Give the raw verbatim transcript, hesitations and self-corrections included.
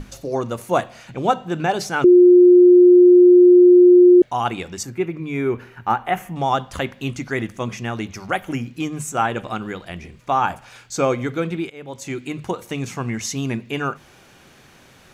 for the foot. And what the Metasound audio, this is giving you uh, F mod type integrated functionality directly inside of Unreal Engine five. So you're going to be able to input things from your scene and inter